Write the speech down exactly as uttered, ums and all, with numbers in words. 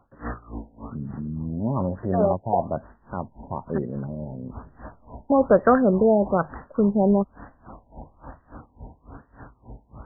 อ๋อมันคือแนวชอบแบบชอบขวาอื่นเลยนะอะไรไม่แต่ก็เห็นด้วยกับคุณแชมป์นะ